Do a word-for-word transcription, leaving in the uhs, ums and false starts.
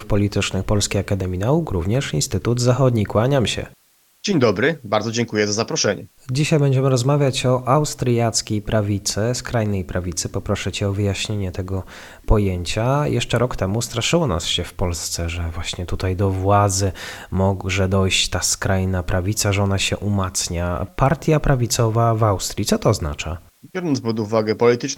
politycznych Polskiej Akademii Nauk, również Instytut Zachodni. Kłaniam się. Dzień dobry, bardzo dziękuję za zaproszenie. Dzisiaj będziemy rozmawiać o austriackiej prawicy, skrajnej prawicy. Poproszę Cię o wyjaśnienie tego pojęcia. Jeszcze rok temu straszyło nas się w Polsce, że właśnie tutaj do władzy może dojść ta skrajna prawica, że ona się umacnia. Partia prawicowa w Austrii, co to oznacza? Biorąc pod uwagę polityczną